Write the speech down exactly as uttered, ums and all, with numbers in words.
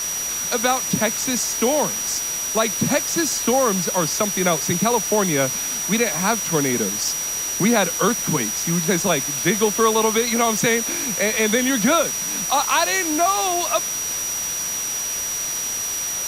about Texas storms. Like, Texas storms are something else. In California, we didn't have tornadoes. We had earthquakes. You would just like jiggle for a little bit, you know what I'm saying? And, and then you're good. Uh, I didn't know. Uh,